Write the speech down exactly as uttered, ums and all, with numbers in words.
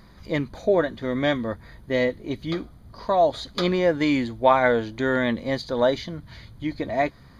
important to remember that if you cross any of these wires during installation, you can act